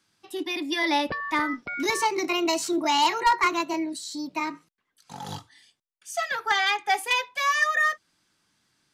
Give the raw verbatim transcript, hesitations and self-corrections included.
per Violetta, duecentotrentacinque euro pagati all'uscita. Sono quarantasette euro